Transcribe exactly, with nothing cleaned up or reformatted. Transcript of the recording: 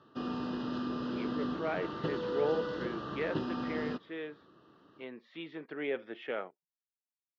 He reprised his role through guest appearances in season three of the show.